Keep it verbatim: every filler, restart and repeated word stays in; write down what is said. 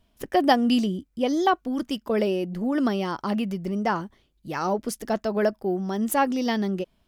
ಪುಸ್ತಕದ್ ಅಂಗ್ಡಿಲಿ ಎಲ್ಲ ಪೂರ್ತಿ ಕೊಳೆ, ಧೂಳ್‌ಮಯ ಆಗಿದ್ದಿದ್ರಿಂದ ಯಾವ್ ಪುಸ್ತಕ ತಗೊಳಕ್ಕೂ ಮನ್ಸಾಗ್ಲಿಲ್ಲ ನಂಗೆ.